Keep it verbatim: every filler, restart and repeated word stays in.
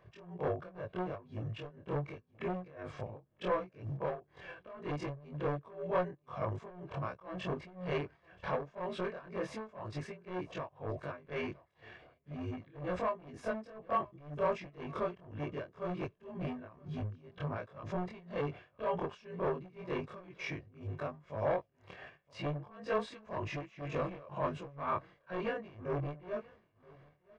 中部今日都有嚴峻到極端嘅火災警報，當地正面對高溫、強風同埋乾燥天氣，投放水彈嘅消防直升機作好戒備。而另一方面，新州北面多處地區同獵人區亦都面臨炎熱同埋強風天氣，當局宣布呢啲地區全面禁火。前昆州消防處處長約翰遜話：喺一年裏面呢一